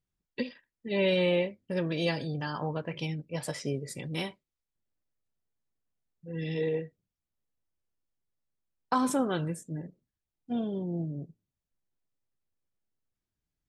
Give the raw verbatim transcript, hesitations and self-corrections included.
えー、でも、いや、いいな。大型犬、優しいですよね。えー、あ、そうなんですね。うん。